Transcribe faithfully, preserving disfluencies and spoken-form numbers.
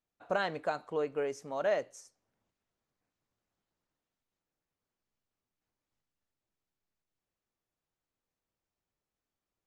Prime com a Chloe Grace Moretz?